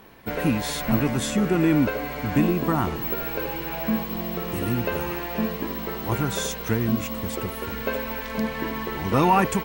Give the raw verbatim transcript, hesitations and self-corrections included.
Piece under the pseudonym Billy Brown. Billy Brown. What a strange twist of fate. Although I took